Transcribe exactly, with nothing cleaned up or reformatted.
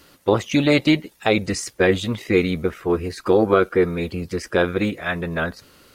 postulated a dispersion theory before his co-worker made his discovery and announcement.